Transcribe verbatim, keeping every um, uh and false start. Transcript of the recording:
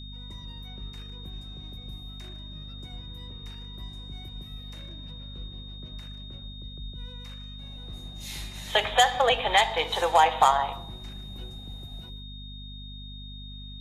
Successfully connected to the Wi-Fi.